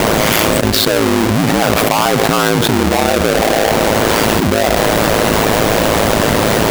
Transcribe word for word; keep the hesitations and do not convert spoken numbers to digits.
And so you have five times in the Bible that